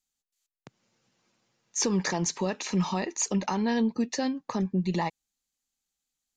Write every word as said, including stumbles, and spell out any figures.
Zum Transport von Holz und anderen Gütern konnten die Leitungen